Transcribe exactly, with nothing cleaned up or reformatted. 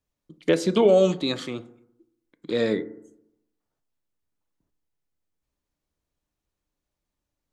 Tivesse sido ontem, assim. É,